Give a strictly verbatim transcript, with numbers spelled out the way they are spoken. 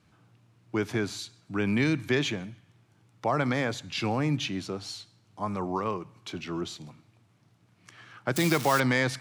With his renewed vision, Bartimaeus joined Jesus on the road to Jerusalem. I think that Bartimaeus